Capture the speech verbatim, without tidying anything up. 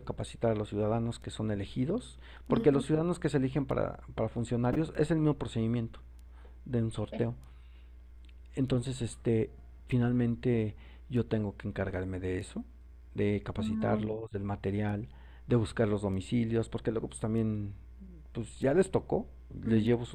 capacitar a los ciudadanos que son elegidos, porque uh-huh. los ciudadanos que se eligen para, para funcionarios es el mismo procedimiento de un sorteo. Entonces, este, finalmente yo tengo que encargarme de eso, de capacitarlos, uh-huh. del material, de buscar los domicilios, porque luego pues también, pues ya les tocó, uh-huh. les llevo su